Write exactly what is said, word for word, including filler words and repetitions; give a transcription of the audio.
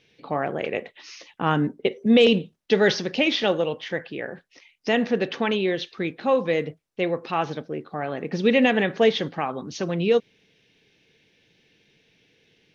correlated. Um, it made diversification a little trickier. Then for the twenty years pre-COVID, they were positively correlated because we didn't have an inflation problem. So when yield